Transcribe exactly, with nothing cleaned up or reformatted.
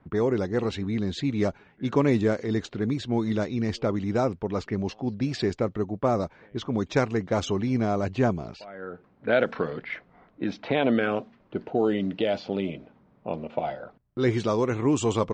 Peore la guerra civil en Siria y con ella el extremismo y la inestabilidad por las que Moscú dice estar preocupada. Es como echarle gasolina a las llamas. That approach is tantamount to pouring gasoline on the fire. Legisladores rusos